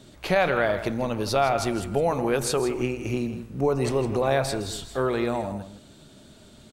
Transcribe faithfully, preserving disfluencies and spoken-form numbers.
cataract in one of his eyes he was born with, so he, he wore these little glasses early on.